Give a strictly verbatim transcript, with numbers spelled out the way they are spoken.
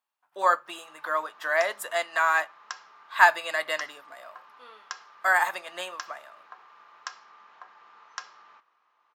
or being the girl with dreads and not having an identity of my own. Mm. Or having a name of my own.